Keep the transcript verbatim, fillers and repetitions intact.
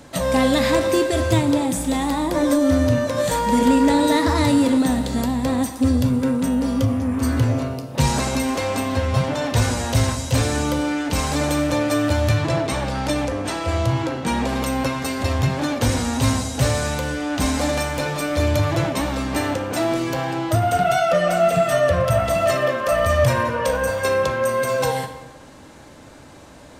Kala hati bertanya selalu, berlinanglah air mataku.